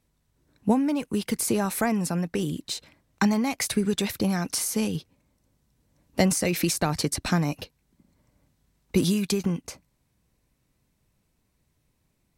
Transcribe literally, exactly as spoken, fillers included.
One minute we could see our friends on the beach, and the next we were drifting out to sea. Then Sophie started to panic. But you didn't.